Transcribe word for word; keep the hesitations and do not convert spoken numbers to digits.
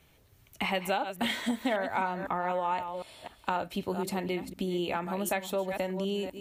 heads up, there um, are a lot of people who tend to be um, homosexual within the